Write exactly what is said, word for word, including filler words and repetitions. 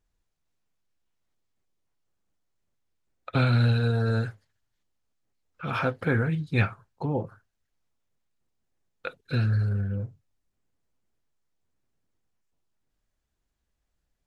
呃，它还被人养过。嗯、